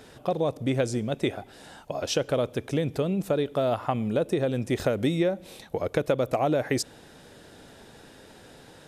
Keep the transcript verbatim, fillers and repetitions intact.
قرت بهزيمتها. وشكرت كلينتون فريق حملتها الانتخابية وكتبت على حساب